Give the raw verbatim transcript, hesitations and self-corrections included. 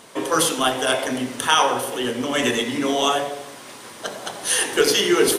A person like that can be powerfully anointed, and you know why? Because he who is